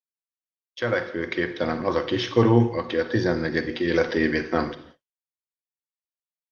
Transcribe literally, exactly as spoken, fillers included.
Cselekvőképtelen az a kiskorú, aki a tizennegyedik életévét nem